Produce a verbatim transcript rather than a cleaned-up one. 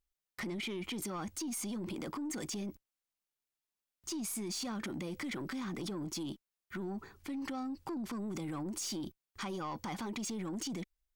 可能是制作祭祀用品的工作间。祭祀需要准备各种各样的用具，如分装供奉物的容器，还有摆放这些容器的